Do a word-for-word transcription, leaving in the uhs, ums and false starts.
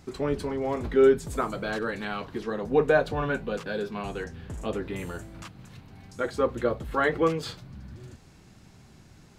The twenty twenty-one goods, it's not in my bag right now because we're at a wood bat tournament, but that is my other, other gamer. Next up, we got the Franklins.